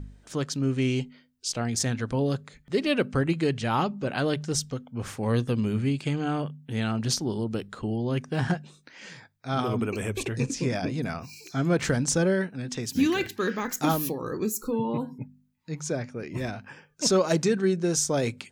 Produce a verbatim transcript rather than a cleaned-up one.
Netflix movie starring Sandra Bullock. They did a pretty good job, but I liked this book before the movie came out. You know, I'm just a little bit cool like that. Um, a little bit of a hipster. It's yeah, you know, I'm a trendsetter and it tastes You liked Bird Box before um, it was cool. Exactly, yeah. So I did read this like